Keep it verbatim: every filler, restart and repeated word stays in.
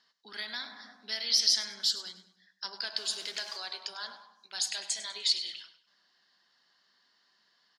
Hurrena, berriz esan zuen, abokatuz betetako aretoan bazkaltzen ari zirela.